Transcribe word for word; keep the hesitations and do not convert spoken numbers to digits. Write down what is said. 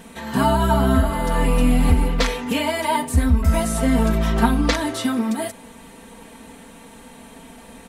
Oh, yeah, yeah, that's impressive. How much you miss.